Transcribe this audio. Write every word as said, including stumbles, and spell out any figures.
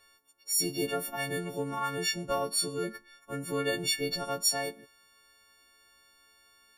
Sie geht auf einen romanischen Bau zurück und wurde in späterer Zeit